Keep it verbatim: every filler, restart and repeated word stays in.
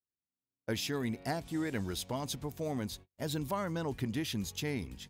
assuring accurate and responsive performance as environmental conditions change.